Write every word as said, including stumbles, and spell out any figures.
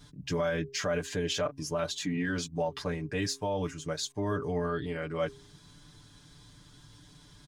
Do I try to finish out these last two years while playing baseball, which was my sport, or, you know, do I